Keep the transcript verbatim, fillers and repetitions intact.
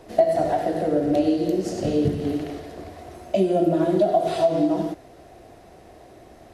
that South Africa remains a, a reminder of how not